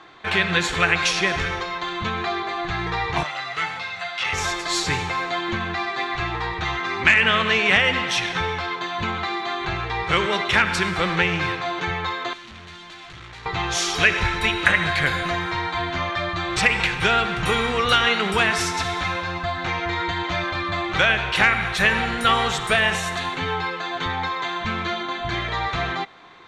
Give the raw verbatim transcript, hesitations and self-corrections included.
In this flagship on a moon-kissed sea, man on the edge, who will captain for me? Slip the anchor, take the blue line west. The captain knows best.